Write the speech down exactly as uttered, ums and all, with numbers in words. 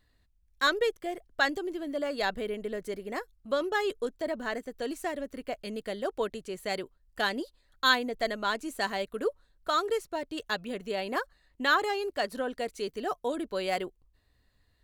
అంబేద్కర్ పంతొమ్మిది వందల యాభై రెండులో జరిగిన బొంబాయి ఉత్తర భారత తొలి సార్వత్రిక ఎన్నికల్లో పోటీ చేశారు, కానీ ఆయన తన మాజీ సహాయకుడు, కాంగ్రెస్ పార్టీ అభ్యర్థి అయిన నారాయణ్ కజ్రోల్కర్ చేతిలో ఓడిపోయారు.